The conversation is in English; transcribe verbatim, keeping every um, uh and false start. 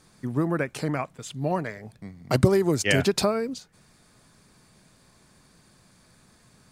the rumor that came out this morning. Mm-hmm. I believe it was yeah. Digitimes.